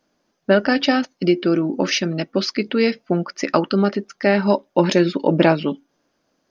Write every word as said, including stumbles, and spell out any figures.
Velká část editorů ovšem neposkytuje funkci automatického ohřezu obrazu.